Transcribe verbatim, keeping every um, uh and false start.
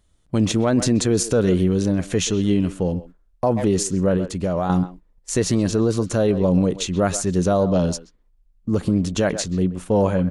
When she went into his study, he was in official uniform, obviously ready to go out, sitting at a little table on which he rested his elbows, looking dejectedly before him.